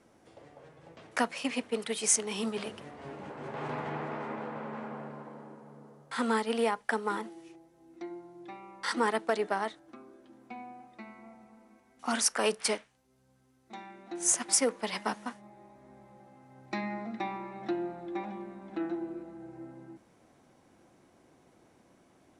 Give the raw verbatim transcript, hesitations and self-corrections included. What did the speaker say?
कभी भी पिंटू जी से नहीं मिलेंगे। हमारे लिए आपका मान, हमारा परिवार और उसका इज्जत सबसे ऊपर है पापा।